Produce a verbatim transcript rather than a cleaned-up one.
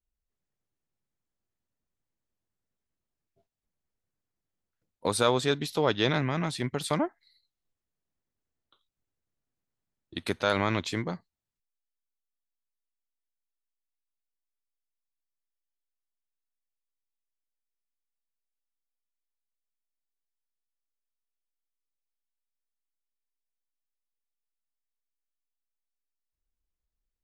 O sea, ¿vos sí has visto ballenas, mano, así en persona? ¿Y qué tal, mano, chimba?